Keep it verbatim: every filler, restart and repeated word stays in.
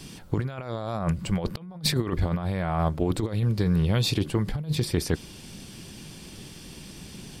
우리나라가 좀 어떤 방식으로 변화해야 모두가 힘든 이 현실이 좀 편해질 수 있을까?